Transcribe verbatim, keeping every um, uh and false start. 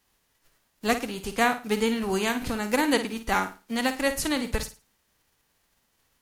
La critica vede in lui anche una grande abilità nella creazione di personaggi